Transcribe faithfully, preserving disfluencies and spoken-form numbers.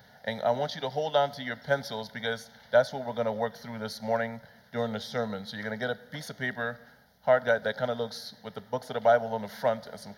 And I want you to hold on to your pencils because that's what we're going to work through this morning during the sermon. So you're going to get a piece of paper, hard guide, that kind of looks with the books of the Bible on the front and some